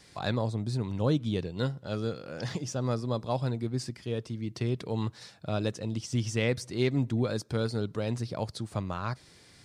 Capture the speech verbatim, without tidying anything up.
vor allem auch so ein bisschen um Neugierde, ne? Also ich sag mal so, man braucht eine gewisse Kreativität, um äh, letztendlich sich selbst eben, du als Personal Brand, sich auch zu vermarkten.